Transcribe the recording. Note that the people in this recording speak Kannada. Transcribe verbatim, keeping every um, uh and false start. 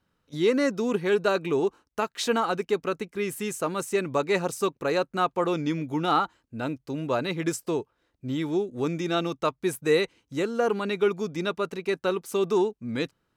ಏನೇ ದೂರ್ ಹೇಳ್ದಾಗ್ಲೂ ತಕ್ಷಣ ಅದ್ಕೆ ಪ್ರತಿಕ್ರಿಯ್ಸಿ ಸಮಸ್ಯೆನ್ ಬಗೆಹರ್ಸೋಕ್ ಪ್ರಯತ್ನ ಪಡೋ ನಿಮ್ ಗುಣ ನಂಗ್ ತುಂಬಾನೇ ಹಿಡಿಸ್ತು. ನೀವು ಒಂದಿನನೂ ತಪ್ಪಿಸ್ದೇ ಎಲ್ಲರ್ ಮನೆಗಳ್ಗೂ ದಿನಪತ್ರಿಕೆ ತಲುಪ್ಸೋದು ಮೆಚ್ಚೋ ವಿಷ್ಯ.